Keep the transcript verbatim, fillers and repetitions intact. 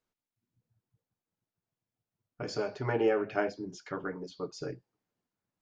I saw too many advertisements covering this website.